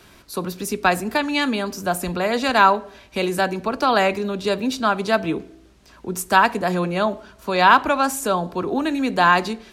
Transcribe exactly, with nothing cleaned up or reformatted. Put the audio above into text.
sobre os principais encaminhamentos da Assembleia Geral, realizada em Porto Alegre no dia vinte e nove de abril. O destaque da reunião foi a aprovação por unanimidade